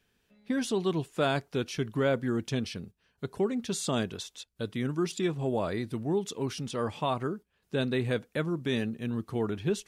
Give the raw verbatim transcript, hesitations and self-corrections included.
Here's a little fact that should grab your attention. According to scientists at the University of Hawaii, the world's oceans are hotter than they have ever been in recorded history.